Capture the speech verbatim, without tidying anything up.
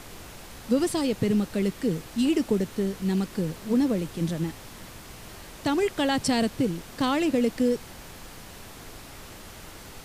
விவசாய பெருமக்களுக்கு ஈடு கொடுத்து நமக்கு உணவளிக்கின்றன. தமிழ் கலாச்சாரத்தில் காளைகளுக்கு